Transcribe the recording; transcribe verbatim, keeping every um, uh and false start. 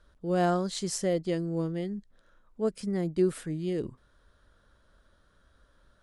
"Well," she said, "young woman, what can I do for you?"